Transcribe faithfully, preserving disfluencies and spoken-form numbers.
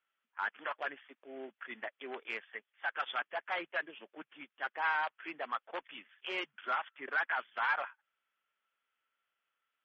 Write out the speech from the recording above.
hatingakwanisi kuprinda iwo ese. Saka zvatakaita ndezvokuti takaprinda macopies edraft rakazara